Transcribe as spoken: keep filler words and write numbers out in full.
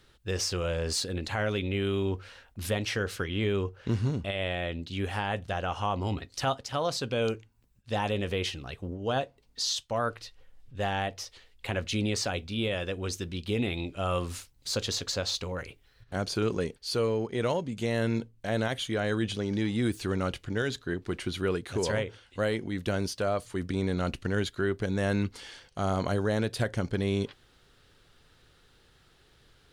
This was an entirely new venture for you, mm-hmm. and you had that aha moment. Tell tell us about that innovation. Like, what sparked that kind of genius idea that was the beginning of such a success story? Absolutely. So it all began, and actually I originally knew you through an entrepreneurs group, which was really cool. That's right. Right? We've done stuff. We've been in an entrepreneurs group. And then um, I ran a tech company